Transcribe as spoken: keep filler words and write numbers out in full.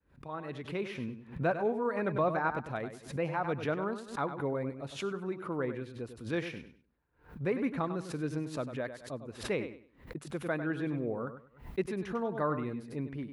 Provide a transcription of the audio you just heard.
upon education that over and above appetites, they have a generous, outgoing, assertively courageous disposition. They become the citizen subjects of the state, its defenders in war, its internal guardians in peace.